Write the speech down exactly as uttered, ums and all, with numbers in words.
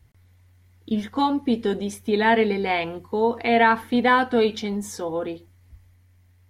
Il compito di stilare l'elenco era affidato ai censori.